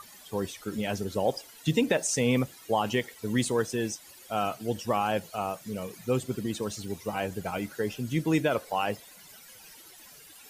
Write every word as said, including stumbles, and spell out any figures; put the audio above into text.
regulatory scrutiny as a result. Do you think that same logic, the resources uh, will drive, uh, you know, those with the resources will drive the value creation? Do you believe that applies?